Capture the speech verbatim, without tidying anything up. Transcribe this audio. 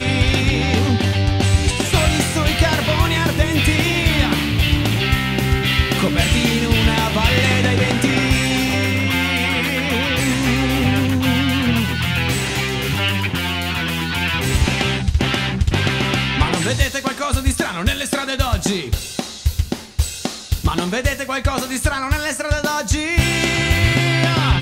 Soli sui carboni ardenti, coperti in una valle dai venti. Ma non vedete qualcosa di strano nelle strade d'oggi? Ma non vedete qualcosa di strano nelle strade d'oggi?